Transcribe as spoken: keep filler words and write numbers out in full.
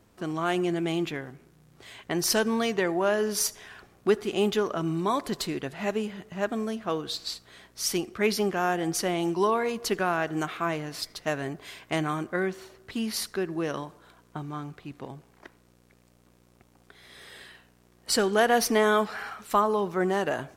and lying in a manger. And suddenly there was with the angel a multitude of heavy heavenly hosts, sing, praising God and saying, "Glory to God in the highest heaven, and on earth peace, goodwill among people." So let us now follow Vernetta